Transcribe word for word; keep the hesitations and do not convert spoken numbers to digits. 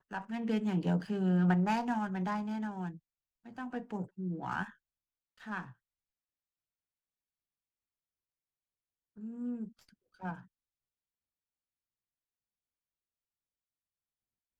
รับเงินเดือนอย่างเดียวคือมันแน่นอนมันได้แน่นอนไม่ต้องไปปวดหัวค่ะอืมถูกค่ะ